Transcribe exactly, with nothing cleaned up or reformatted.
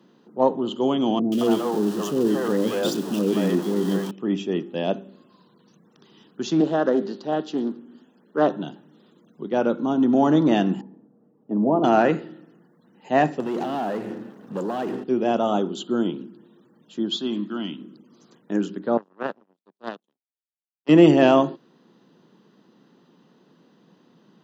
what was going on. I know there was a story for us, and I very much appreciate that. But she had a detaching retina. We got up Monday morning, and in one eye, half of the eye, the light through that eye was green. She was seeing green. And it was because the retina was detaching. Anyhow,